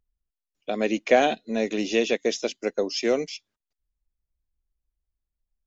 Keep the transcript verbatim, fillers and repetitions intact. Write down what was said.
L'americà negligeix aquestes precaucions?